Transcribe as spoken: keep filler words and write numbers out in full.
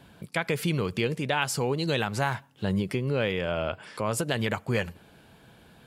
Các cái phim nổi tiếng thì đa số những người làm ra là những cái người uh, có rất là nhiều đặc quyền.